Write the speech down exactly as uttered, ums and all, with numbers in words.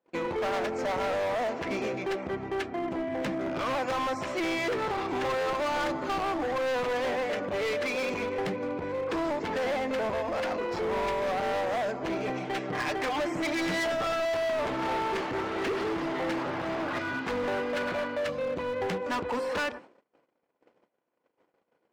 Kama sio moyo wako wewe baby, upendo hautoa wapi? Kama sio nakusa